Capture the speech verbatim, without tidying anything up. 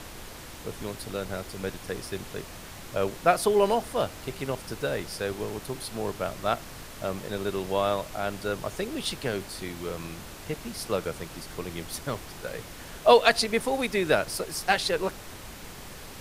or if you want to learn how to meditate simply. Uh, that's all on offer, kicking off today. So we'll, we'll talk some more about that um, in a little while. And um, I think we should go to um, Hippie Slug, I think he's calling himself today. Oh, actually, before we do that, so it's actually, look,